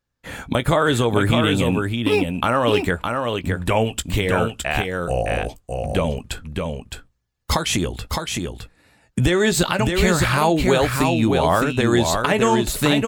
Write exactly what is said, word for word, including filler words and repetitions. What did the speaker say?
My car is overheating. My car is overheating, and, and I don't really care. I don't really care. Don't care. Don't care at all. At all. Don't. Don't. Car Shield. Car Shield. There is. I don't there care is, how don't care wealthy how you wealthy are. There is. I don't think